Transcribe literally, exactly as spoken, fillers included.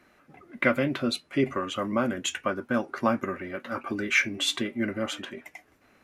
Gaventa's papers are managed by the Belk Library at Appalachian State University.